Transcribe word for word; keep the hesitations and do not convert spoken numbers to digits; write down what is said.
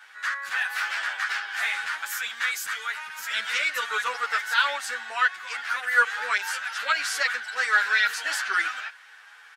And Daniel goes over the thousand mark in career points, twenty-second player in Rams history.